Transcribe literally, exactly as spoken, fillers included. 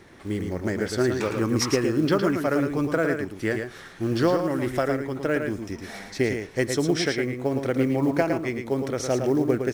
Mimmo, ormai i personaggi li ho mischiati, un giorno li farò incontrare tutti, eh? un giorno li farò incontrare tutti. C'è Enzo Muscia che incontra Mimmo Lucano, che incontra Salvo Lupo il